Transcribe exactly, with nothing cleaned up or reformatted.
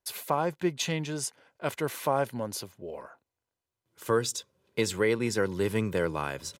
It's five big changes after five months of war. First, Israelis are living their lives